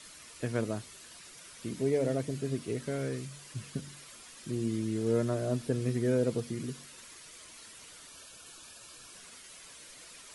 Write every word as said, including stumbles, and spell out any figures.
Es verdad. Sí, pues y ahora la gente se queja y, y bueno, antes ni siquiera era posible.